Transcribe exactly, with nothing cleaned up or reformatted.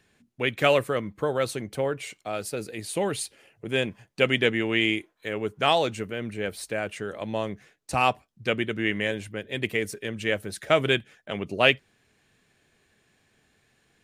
Wade Keller from Pro Wrestling Torch uh, says a source within W W E uh, with knowledge of M J F's stature among top W W E management indicates that M J F is coveted and would like